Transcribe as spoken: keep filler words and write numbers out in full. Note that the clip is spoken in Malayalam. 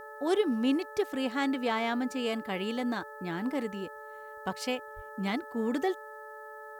ഒരു മിനിറ്റ് ഫ്രീ ഹാൻഡ് വ്യായാമം ചെയ്യാൻ കഴിയില്ലെന്നാ ഞാൻ കരുതിയെ, പക്ഷേ ഞാൻ കൂടുതൽ